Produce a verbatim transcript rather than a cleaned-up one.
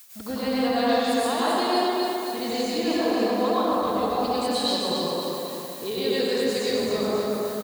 Гуляя на большой свадьбе, резидировал его мама, принес счет. И